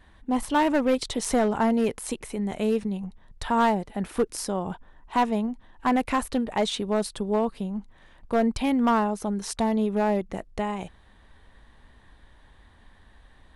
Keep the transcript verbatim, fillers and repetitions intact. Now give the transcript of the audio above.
Maslova reached her cell only at six in the evening, tired and footsore, having, unaccustomed as she was to walking, gone ten miles on the stony road that day.